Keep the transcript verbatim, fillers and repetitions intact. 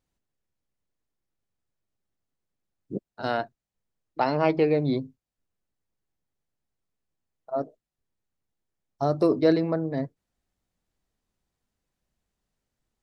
À, bạn hay chơi game gì? Ờ, ờ, tôi chơi Liên Minh này.